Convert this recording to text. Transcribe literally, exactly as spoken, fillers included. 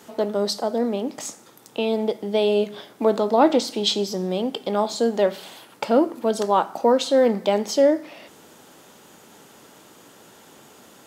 than most other minks, and they were the largest species of mink, and also their coat was a lot coarser and denser.